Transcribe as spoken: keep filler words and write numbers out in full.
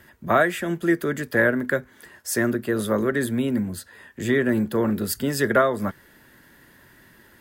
baixa amplitude térmica, sendo que os valores mínimos giram em torno dos quinze graus na